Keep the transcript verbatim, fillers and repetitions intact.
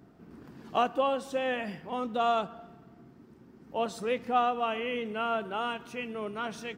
A to se onda oslikava i na načinu našeg